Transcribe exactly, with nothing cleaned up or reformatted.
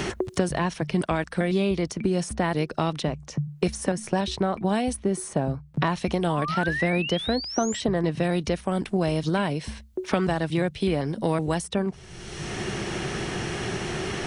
Does African art created to be a static object? If so slash not, why is this so? African art had a very different function and a very different way of life from that of European or Western.